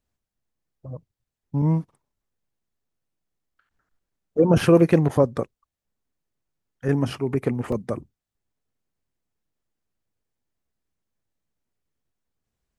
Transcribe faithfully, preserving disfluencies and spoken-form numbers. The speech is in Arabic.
مم. ايه مشروبك المفضل؟ ايه مشروبك المفضل؟